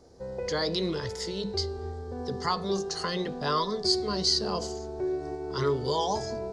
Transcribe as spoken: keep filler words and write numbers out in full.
Dragging my feet, the problem of trying to balance myself on a wall.